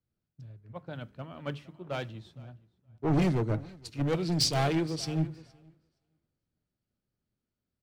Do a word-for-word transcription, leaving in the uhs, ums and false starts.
É bem bacana, porque é uma, uma dificuldade isso, né? Horrível, cara. Os primeiros ensaios, assim,